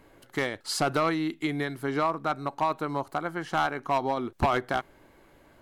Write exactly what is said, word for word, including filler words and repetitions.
که صدای این انفجار در نقاط مختلف شهر کابل پایتخت